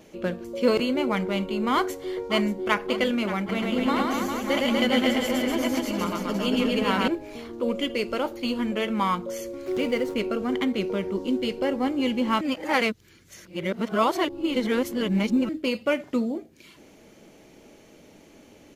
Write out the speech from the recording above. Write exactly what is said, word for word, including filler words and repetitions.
पर थ्योरी में one twenty marks, then practical में one twenty marks, then internal assessment में sixty marks. Again you will have total paper of three hundred marks. There is paper one and paper two. In paper one you will be having paper two